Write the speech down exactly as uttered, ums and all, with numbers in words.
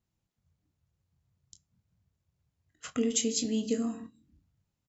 включить видео